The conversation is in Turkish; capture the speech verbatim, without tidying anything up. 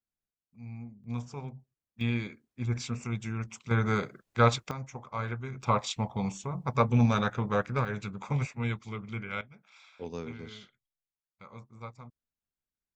Imm, nasıl bir iletişim süreci yürüttükleri de gerçekten çok ayrı bir tartışma konusu. Hatta bununla alakalı belki de ayrıca bir konuşma yapılabilir yani. Eee, Olabilir. ya, o zaten